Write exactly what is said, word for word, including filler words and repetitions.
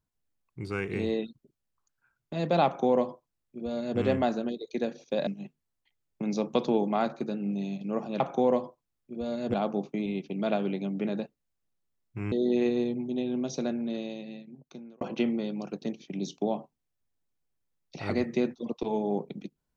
زي ايه؟ إيه، يعني بلعب كورة، ب- امم. بجمع زمايلي كده في، بنظبطوا ميعاد كده إن نروح نلعب كورة، ب- بنلعبوا في في الملعب اللي جنبنا ده. امم. إيه، من ال- مثلا إيه، ممكن نروح جيم مرتين في الأسبوع. حلو. الحاجات ديت برضه